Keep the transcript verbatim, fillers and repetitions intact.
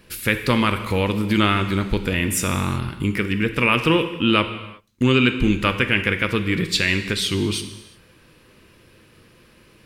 effetto Amarcord di una, di una potenza incredibile. Tra l'altro la, una delle puntate che hanno caricato di recente su